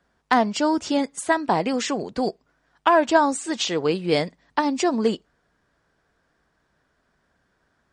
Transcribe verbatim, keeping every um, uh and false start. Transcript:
按周天三百六十五度，二丈四尺为圆，按正立。